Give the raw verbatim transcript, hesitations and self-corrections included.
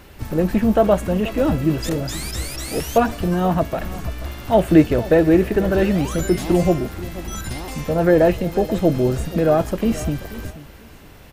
Eu lembro que se juntar bastante, acho que é uma vida, sei lá. Opa, que não, rapaz. Olha o Flick, eu pego ele e fica na atrás de mim, sempre eu destruo um robô. Então na verdade tem poucos robôs, esse primeiro ato só tem cinco.